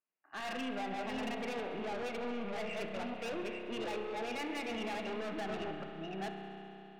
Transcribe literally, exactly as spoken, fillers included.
Arriben Sant Andreu i a veure un deixeble seu i la idea era anar a mirar-lo també.